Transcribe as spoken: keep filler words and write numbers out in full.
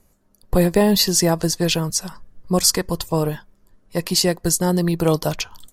Pojawiają się zjawy zwierzęce. Morskie potwory. Jakiś jakby znany mi brodacz.